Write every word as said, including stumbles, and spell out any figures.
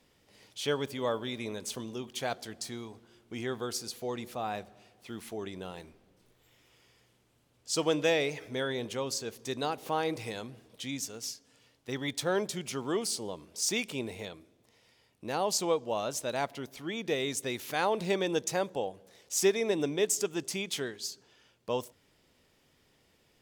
Share with you our reading. That's from Luke chapter two. We hear verses forty-five through forty-nine. So when they, Mary and Joseph, did not find him, Jesus, they returned to Jerusalem, seeking him. Now so it was that after three days they found him in the temple, sitting in the midst of the teachers, both